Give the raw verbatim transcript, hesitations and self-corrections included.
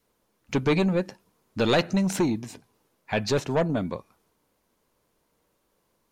To begin with, the Lightning Seeds had just one member.